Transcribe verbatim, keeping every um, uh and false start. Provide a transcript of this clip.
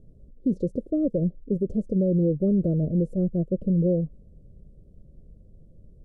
He's just a father, is the testimony of one gunner in the South African War.